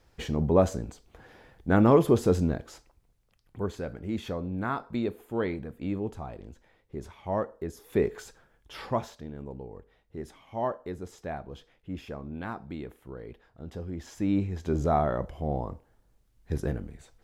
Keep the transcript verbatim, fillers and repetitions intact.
blessings. Now notice what it says next. Verse seven, he shall not be afraid of evil tidings. His heart is fixed, trusting in the Lord. His heart is established. He shall not be afraid until he see his desire upon his enemies.